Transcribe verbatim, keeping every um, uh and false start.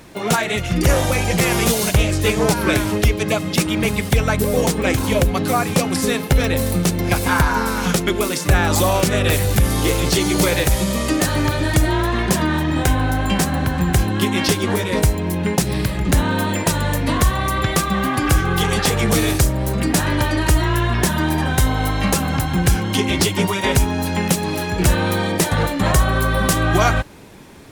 Light it, ill way to have me on the hand, stay on play. Give it up, jiggy, make it feel like foreplay. Yo, my cardio is infinite. Haha, Big Willie style's all in it. Getting jiggy with it. Getting jiggy with it. Getting jiggy with it. Getting jiggy with it. What?